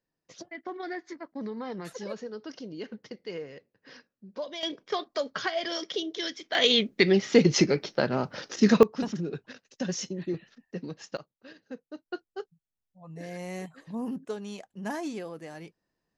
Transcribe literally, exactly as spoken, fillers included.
それ友達がこの前待ち合わせの時にやってて、ごめん、ちょっと帰る、緊急事態ってメッセージが来たら、違う靴、写真に写ってました。もうね、ほんとにないようであり